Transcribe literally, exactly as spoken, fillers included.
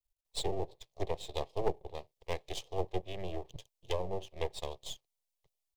Sellest, kuidas seda hooguda, rääkis hooldusliini juht Jaanus Metsaots.